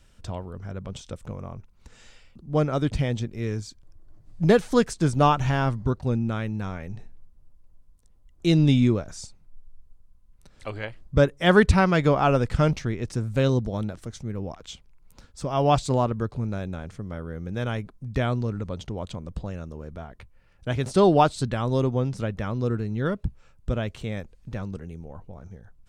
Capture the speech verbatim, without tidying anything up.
hotel room, had a bunch of stuff going on. One other tangent is Netflix does not have Brooklyn Nine-Nine in the U S Okay. But every time I go out of the country, it's available on Netflix for me to watch. So I watched a lot of Brooklyn Nine-Nine from my room, and then I downloaded a bunch to watch on the plane on the way back. And I can still watch the downloaded ones that I downloaded in Europe, but I can't download anymore while I'm here.